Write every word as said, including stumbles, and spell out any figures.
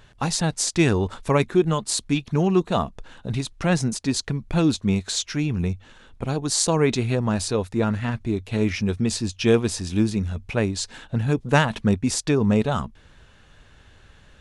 I sat still, for I could not speak nor look up, and his presence discomposed me extremely, but I was sorry to hear myself the unhappy occasion of Missus Jervis's losing her place, and hope that may be still made up.